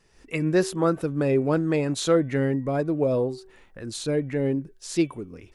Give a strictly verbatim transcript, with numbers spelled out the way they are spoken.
In this month of May, one man sojourned by the wells and sojourned secretly.